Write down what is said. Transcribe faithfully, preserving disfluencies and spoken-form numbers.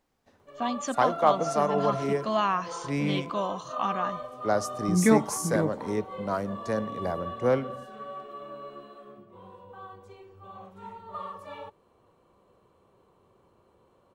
Faint o bobl sydd yn hoffi glas neu goch orau? Plus three, six, seven, eight, nine, ten, eleven, twelve.